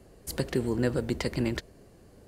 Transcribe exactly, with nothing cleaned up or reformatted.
Perspective will never be taken into